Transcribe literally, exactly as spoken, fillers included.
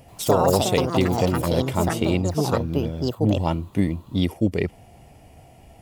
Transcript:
stor årsag, det er jo den øh, karantæne, som øh, Wuhan-byen i Hubei